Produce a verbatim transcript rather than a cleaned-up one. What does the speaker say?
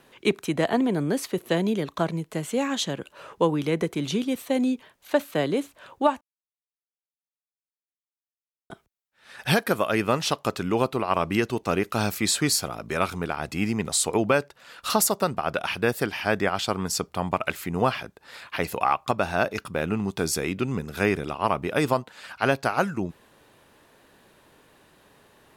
ابتداء من النصف الثاني للقرن التاسع عشر وولادة الجيل الثاني فالثالث و... هكذا أيضا شقت اللغة العربية طريقها في سويسرا برغم العديد من الصعوبات، خاصة بعد أحداث الحادي عشر من سبتمبر ألفين وواحد، حيث أعقبها إقبال متزايد من غير العرب أيضا على تعلم